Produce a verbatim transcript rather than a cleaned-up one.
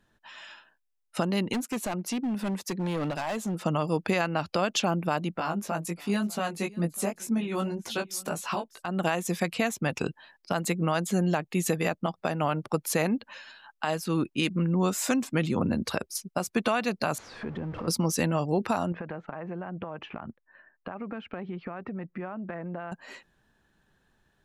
Von den insgesamt siebenundfünfzig Millionen Reisen von Europäern nach Deutschland war die Bahn zwanzig vierundzwanzig mit sechs Millionen Trips das Hauptanreiseverkehrsmittel. zwanzig neunzehn lag dieser Wert noch bei neun Prozent, also eben nur fünf Millionen Trips. Was bedeutet das für den Tourismus in Europa und für das Reiseland Deutschland? Darüber spreche ich heute mit Björn Bender.